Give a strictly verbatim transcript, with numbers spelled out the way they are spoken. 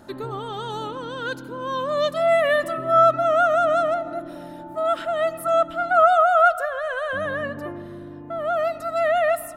God called it woman, the hands applauded, and this